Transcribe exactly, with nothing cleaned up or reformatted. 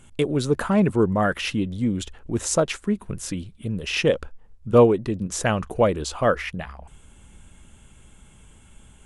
It was the kind of remark she had used with such frequency in the ship, though it didn't sound quite as harsh now.